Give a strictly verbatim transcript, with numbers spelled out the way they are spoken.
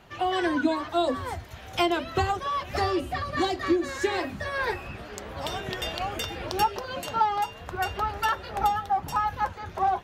Honor your oath and about face like you should.